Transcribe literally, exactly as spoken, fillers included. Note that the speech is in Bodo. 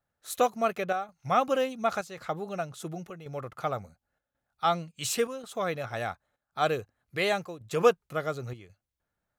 स्टक मार्केटआ माबोरै माखासे खाबुगोनां सुबुंफोरनि मदद खालामो, आं इसेबो सहायनो हाया आरो बे आंखौ जोबोद रागा जोंहोयो!